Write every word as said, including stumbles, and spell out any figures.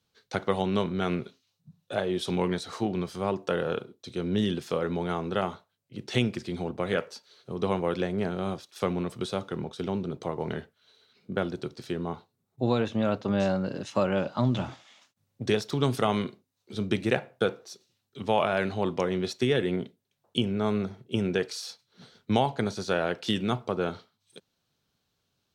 tack vare honom, men är ju som organisation och förvaltare tycker jag mil för många andra i tänket kring hållbarhet. Och det har de varit länge. Jag har haft förmånen att få besöka dem också i London ett par gånger. Väldigt duktig firma. Och vad är det som gör att de är före andra? Dels tog de fram som begreppet vad är en hållbar investering innan indexmakarna så att säga kidnappade